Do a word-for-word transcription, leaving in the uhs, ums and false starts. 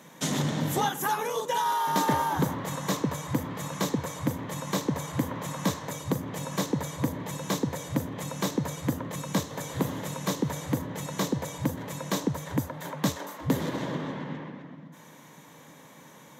¡Fuerza bruta!